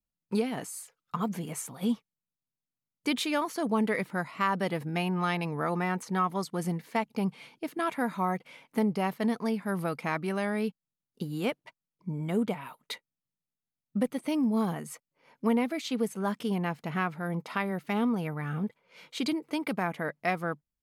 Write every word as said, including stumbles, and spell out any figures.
Yes, obviously. Did she also wonder if her habit of mainlining romance novels was infecting, if not her heart, then definitely her vocabulary? Yep, no doubt. But the thing was, whenever she was lucky enough to have her entire family around, she didn't think about her ever